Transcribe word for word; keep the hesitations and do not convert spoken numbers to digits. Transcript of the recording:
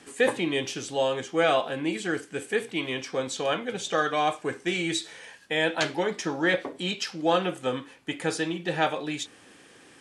fifteen inches long as well, and these are the fifteen inch ones, so I'm going to start off with these, and I'm going to rip each one of them because I need to have at least